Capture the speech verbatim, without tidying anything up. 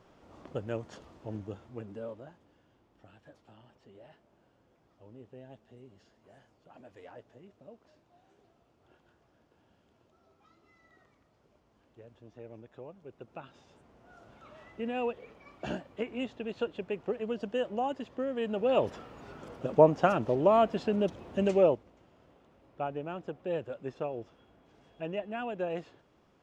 The note on the window there, private party, yeah, only V I Ps, yeah, so I'm a V I P, folks. The entrance here on the corner with the bath. You know, it, it used to be such a big brewery. It was the largest brewery in the world at one time, the largest in the in the world by the amount of beer that they sold. And yet nowadays,